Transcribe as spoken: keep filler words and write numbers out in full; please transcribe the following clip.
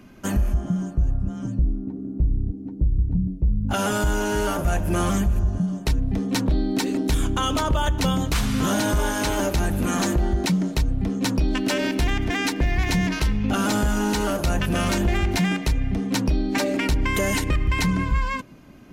Ah, Batman. I'm a Batman. Ah, Batman. Ah, Batman.